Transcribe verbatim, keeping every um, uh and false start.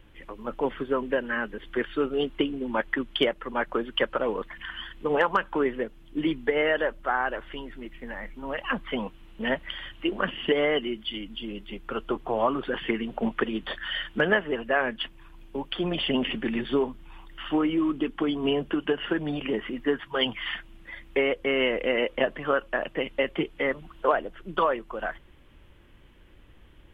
É uma confusão danada, as pessoas não entendem uma, o que é para uma coisa e o que é para outra. Não é uma coisa libera para fins medicinais, não é assim, né? Tem uma série de, de, de protocolos a serem cumpridos, mas na verdade o que me sensibilizou foi o depoimento das famílias e das mães. É, é, é, é, é, é, é, é, é, olha, dói o coração.